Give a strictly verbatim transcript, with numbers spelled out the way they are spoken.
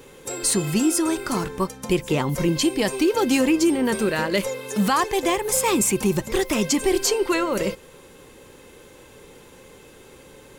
su viso e corpo, perché ha un principio attivo di origine naturale. Vapederm Sensitive protegge per cinque ore.